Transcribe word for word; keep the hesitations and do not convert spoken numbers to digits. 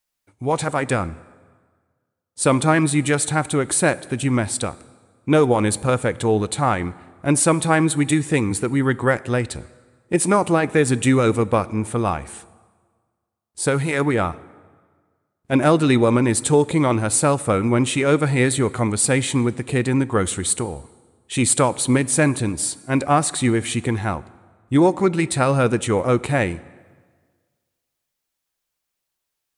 What have I done? Sometimes you just have to accept that you messed up. No one is perfect all the time, and sometimes we do things that we regret later. It's not like there's a do-over button for life. So here we are. An elderly woman is talking on her cell phone when she overhears your conversation with the kid in the grocery store. She stops mid-sentence and asks you if she can help. You awkwardly tell her that you're okay.